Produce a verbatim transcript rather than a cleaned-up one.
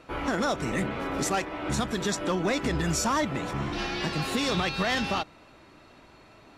I don't know, Peter. It's like something just awakened inside me. I can feel my grandfather...